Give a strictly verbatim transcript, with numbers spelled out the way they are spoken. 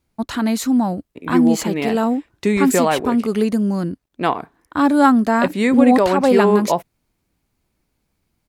थानाय समाव आंनि साइकेलाव फांसे बिफां गोग्लैदोंमोन आरो आं दा न'आव थाबायलांनांसिगोन